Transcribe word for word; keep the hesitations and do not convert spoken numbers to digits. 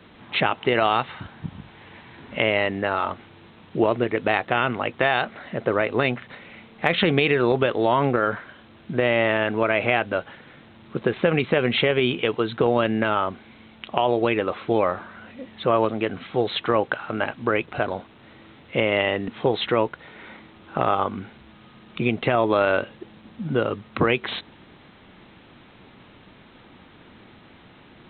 chopped it off and uh, welded it back on like that at the right length. Actually made it a little bit longer than what I had. The with the seventy-seven Chevy, it was going uh, all the way to the floor, so I wasn't getting full stroke on that brake pedal. And full stroke, um, you can tell the the brakes